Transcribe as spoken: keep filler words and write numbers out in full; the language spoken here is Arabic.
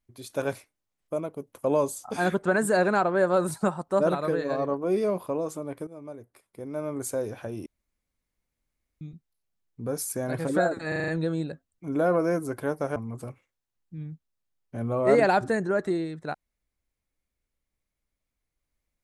بتشتغل. فانا كنت خلاص. انا كنت بنزل اغاني عربيه بقى احطها في بركب العربيه ايوه. العربية وخلاص، انا كده ملك، كأن انا اللي سايق حقيقي. مم. بس يعني كانت فلا. فعلا ايام جميله. اللعبة ديت ذكرياتها حلوة عامة. مم. يعني لو ايه العاب عارف. تاني دلوقتي بتلعب؟